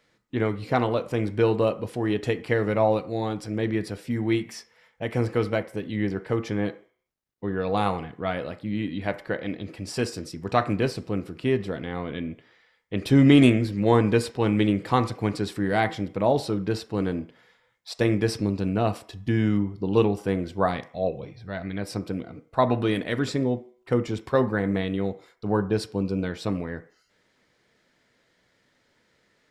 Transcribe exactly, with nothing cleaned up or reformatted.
you know, you kind of let things build up before you take care of it all at once. And maybe it's a few weeks. That kind of goes back to that you're either coaching it or you're allowing it, right? Like you you have to create and, and consistency. We're talking discipline for kids right now, and in two meanings. One, discipline meaning consequences for your actions, but also discipline and staying disciplined enough to do the little things right always, right? I mean, that's something probably in every single coach's program manual, the word discipline's in there somewhere.